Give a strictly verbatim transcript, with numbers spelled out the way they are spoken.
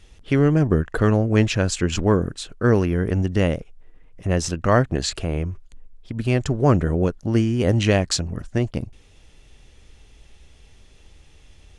He remembered Colonel Winchester's words earlier in the day, and as the darkness came, he began to wonder what Lee and Jackson were thinking.